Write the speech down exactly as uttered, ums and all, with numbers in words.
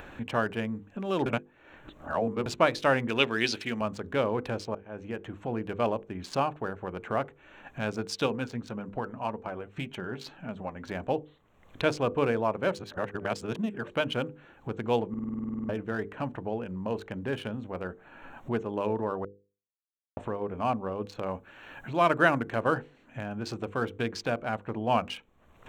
charging, and a little bit of, despite starting deliveries a few months ago, Tesla has yet to fully develop the software for the truck, as it's still missing some important autopilot features, as one example. Tesla put a lot of emphasis on the suspension with the goal of made very comfortable in most conditions, whether with a load or with off-road and on-road. So there's a lot of ground to cover, and this is the first big step after the launch.